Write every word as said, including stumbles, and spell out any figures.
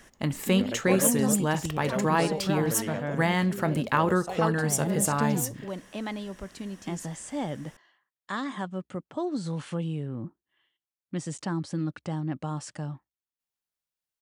and faint traces left by dried tears ran from the outer corners of his eyes. When M and A opportunities. As I said, I have a proposal for you. Missus Thompson looked down at Bosco.